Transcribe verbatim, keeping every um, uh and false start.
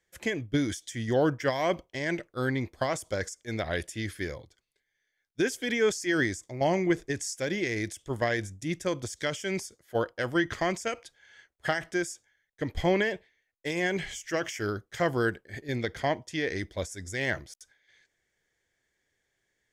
significant boost to your job and earning prospects in the I T field. This video series, along with its study aids, provides detailed discussions for every concept, practice, component, and structure covered in the CompTIA A plus exams.